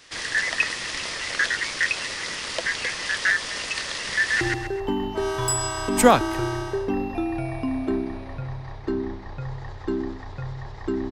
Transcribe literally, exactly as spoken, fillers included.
Truck.